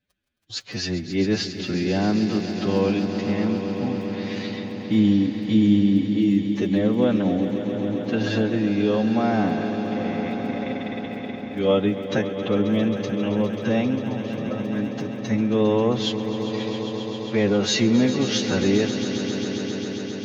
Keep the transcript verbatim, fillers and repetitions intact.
Es que seguir estudiando todo el tiempo y, y, y tener, bueno, un tercer idioma. eh, yo ahorita actualmente no lo tengo, solamente tengo dos, pero sí me gustaría